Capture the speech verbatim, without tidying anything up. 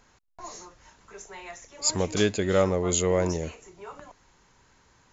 смотреть игра на выживание